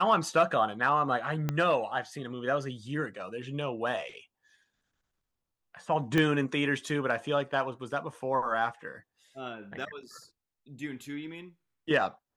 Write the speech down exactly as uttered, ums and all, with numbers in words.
I'm stuck on it. Now I'm like, I know I've seen a movie that was a year ago. There's no way. I saw Dune in theaters too, but I feel like that was was that before or after? Uh, that was Dune two, you mean? Yeah.